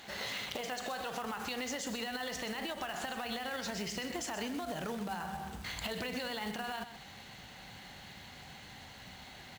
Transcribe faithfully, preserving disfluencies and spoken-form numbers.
Estas cuatro formaciones se subirán al escenario para hacer bailar a los asistentes a ritmo de rumba. El precio de la entrada